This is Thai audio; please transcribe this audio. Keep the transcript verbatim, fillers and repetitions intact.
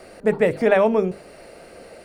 เป็ดเป็ดคืออะไรวะมึง